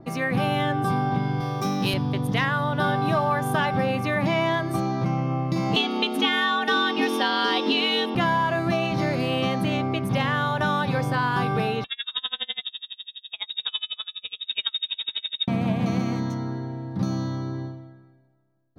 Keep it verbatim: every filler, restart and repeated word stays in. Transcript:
Raise your hands. If it's down on your side, raise your hands. If it's down on your side, you've got to raise your hands. If it's down on your side, raise your hand.